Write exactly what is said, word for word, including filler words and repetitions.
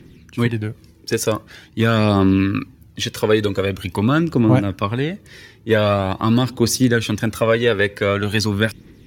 Tu oui, fais les deux. C'est ça. Il y a, hum, j'ai travaillé donc avec Bricoman, comme on ouais. en a parlé. Il y a un marque aussi, là, je suis en train de travailler avec euh, le réseau Vert.